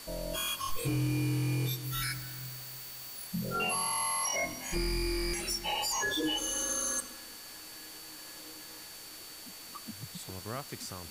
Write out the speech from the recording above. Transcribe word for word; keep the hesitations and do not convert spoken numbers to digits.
Sonographic sound